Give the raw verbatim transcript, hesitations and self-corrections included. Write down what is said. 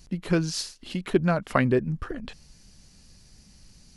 because he could not find it in print.